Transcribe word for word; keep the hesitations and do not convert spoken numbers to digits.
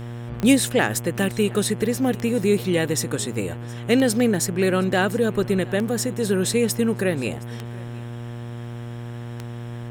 Newsflash, Τετάρτη εικοστή τρίτη Μαρτίου δύο χιλιάδες είκοσι δύο. Ένας μήνας συμπληρώνεται αύριο από την επέμβαση της Ρωσίας στην Ουκρανία.